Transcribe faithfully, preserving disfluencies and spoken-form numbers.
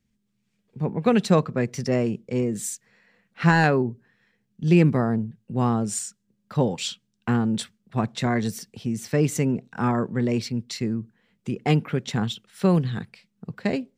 what we're going to talk about today is how Liam Byrne was caught and what charges he's facing are relating to the EncroChat phone hack. Okay?